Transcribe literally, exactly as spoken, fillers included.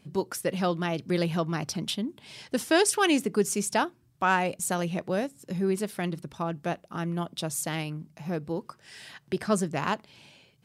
books that held my really held my attention. The first one is The Good Sister by Sally Hepworth, who is a friend of the pod, but I'm not just saying her book because of that.